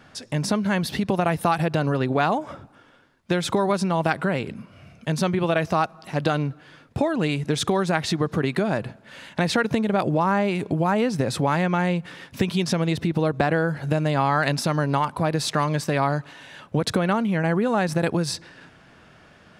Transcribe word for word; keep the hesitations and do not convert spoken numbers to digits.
And sometimes people that I thought had done really well, their score wasn't all that great. And some people that I thought had done poorly, their scores actually were pretty good. And I started thinking about why, why is this? Why am I thinking some of these people are better than they are and some are not quite as strong as they are? What's going on here? And I realized that it was